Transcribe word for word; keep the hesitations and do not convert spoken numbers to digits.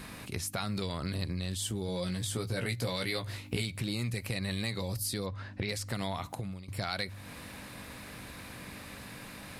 che stando nel, nel, suo, nel suo territorio e il cliente che è nel negozio riescano a comunicare.